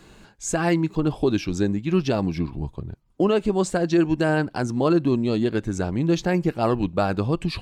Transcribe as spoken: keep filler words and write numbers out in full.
سعی میکنه خودش و زندگی رو جمع و جور بکنه. اونا که مستاجر بودن از مال دنیا یه قطعه زمین داشتن که قرار بود بعدها توش